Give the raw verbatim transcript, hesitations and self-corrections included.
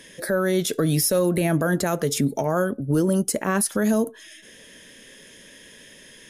courage or you so damn burnt out that you are willing to ask for help,